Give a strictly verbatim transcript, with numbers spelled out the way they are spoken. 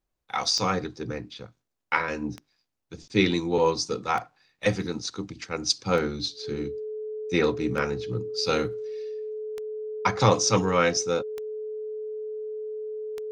outside of dementia. And the feeling was that that evidence could be transposed to D L B management. So I can't summarize the